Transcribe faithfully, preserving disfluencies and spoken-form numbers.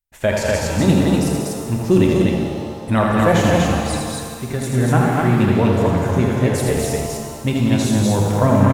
Effects, effects, many, many things, including, including in our professional lives, because we are not creating one from a clear headspace, making us more prone